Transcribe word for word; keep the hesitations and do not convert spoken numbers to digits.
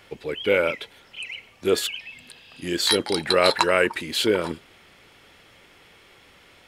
up like that. This, you simply drop your eyepiece in,